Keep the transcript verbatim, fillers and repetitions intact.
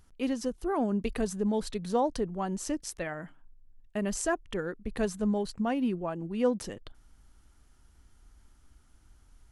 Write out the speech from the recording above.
It is a throne because the most exalted one sits there, and a scepter because the most mighty one wields it.